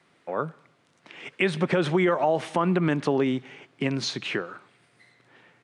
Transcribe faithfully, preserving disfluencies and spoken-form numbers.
is because we are all fundamentally insecure.